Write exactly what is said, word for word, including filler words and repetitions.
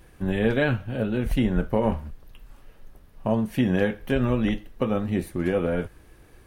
Nere, eller finne på. Han finerte noe litt på den historien der.